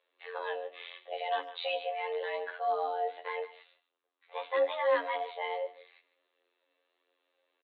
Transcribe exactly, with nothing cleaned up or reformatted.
Come, you're not treating the underlying cause, and there's something about medicine.